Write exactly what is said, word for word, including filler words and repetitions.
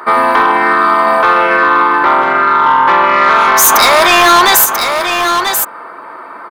Steady on a steady